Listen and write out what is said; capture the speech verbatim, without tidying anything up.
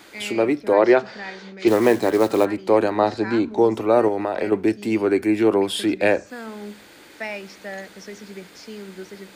sulla vittoria. Finalmente è arrivata la vittoria martedì contro la Roma e l'obiettivo dei grigiorossi è